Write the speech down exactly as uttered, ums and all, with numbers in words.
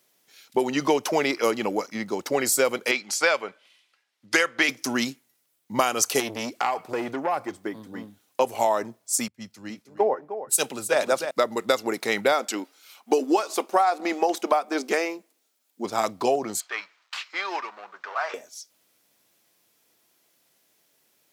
But when you go twenty, uh, you know what, you go twenty-seven, eight, and seven, their big three, minus K D, outplayed the Rockets' big mm-hmm. three of Harden, C P three, Gordon. Gordon. Simple as that. That's, that. That's what it came down to. But what surprised me most about this game was how Golden State killed them on the glass.